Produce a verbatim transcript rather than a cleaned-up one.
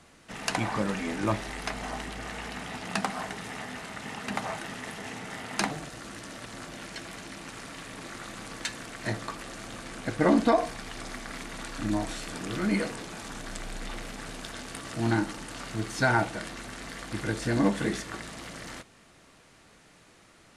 il coloriello. Ecco, è pronto il nostro coloriello. Una puzzata di prezzemolo fresco.